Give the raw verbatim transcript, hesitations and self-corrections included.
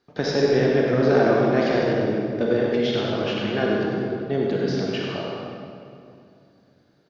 پسری بهم ابراز علاقه نکرده بود و بهم پیشنهاد آشنایی نداده بود. نمیدونستم چه کار کنم.